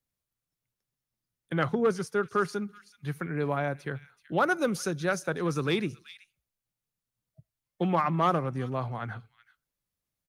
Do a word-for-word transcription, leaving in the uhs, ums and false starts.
And now, who was this third person? Different riwayat here. One of them suggests that it was a lady, Umm Ammara radiallahu anha.